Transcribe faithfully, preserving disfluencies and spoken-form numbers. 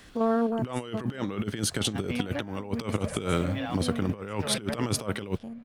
Ibland var ju problem då. Det finns kanske inte tillräckligt många låtar för att eh, man ska kunna börja och sluta med starka låtar.